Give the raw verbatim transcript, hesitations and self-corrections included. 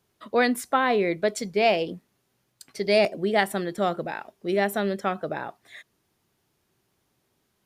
or inspired. But today, today we got something to talk about. We got something to talk about.